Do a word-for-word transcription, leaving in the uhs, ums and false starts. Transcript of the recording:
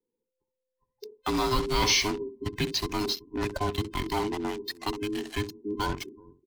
Another version, repeats events recorded by Dynamite, can be effective version.